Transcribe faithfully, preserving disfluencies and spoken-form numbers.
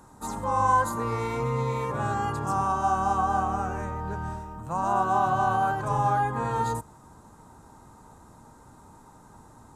'Twas the eventide, the